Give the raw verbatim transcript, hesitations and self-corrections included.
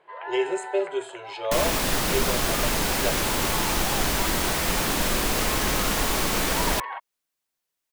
Les espèces de ce genre présentent un massif